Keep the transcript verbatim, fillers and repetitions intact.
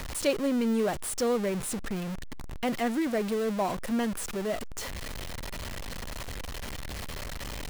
stately minuet still reigned supreme, and every regular ball commenced with it.